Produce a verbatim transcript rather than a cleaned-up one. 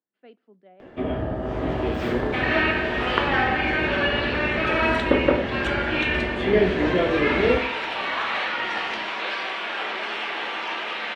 fateful day. 시간이 중요한 거고.